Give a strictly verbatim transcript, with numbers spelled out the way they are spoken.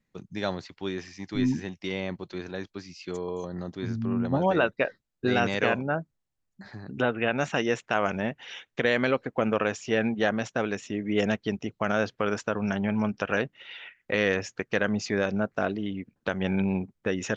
digamos, si pudieses, si tuvieses el tiempo, tuvieses la disposición, no tuvieses problemas No, de, las, ga- de las dinero. ganas, las ganas ahí estaban, ¿eh? Créeme lo que cuando recién ya me establecí bien aquí en Tijuana, después de estar un año en Monterrey, este, que era mi ciudad natal y también de ahí